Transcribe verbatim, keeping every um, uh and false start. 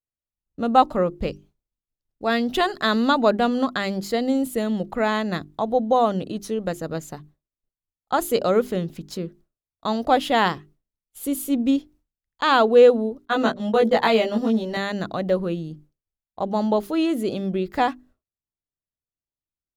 meba korope. Wantwɛn amma bɔdɔm no ankyerɛ ne nsɛm mu koraa na ɔbobɔɔ no itiri basabasa. Ɔse ɔrefa mfikyir. Ɔnkɔhwɛ a, sisi bi a weewu ama mbɔgya ayɛ no ho nyinaa na ɔda hɔ yi. Ɔbɔmbɔfo yi dze mbirika